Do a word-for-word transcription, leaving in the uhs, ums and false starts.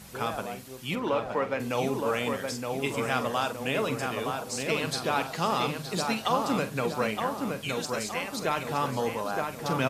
company. You look for the no-brainers. If you have a lot of mailing to do, Stamps dot com is the ultimate no-brainer. Use the Stamps dot com mobile app to mail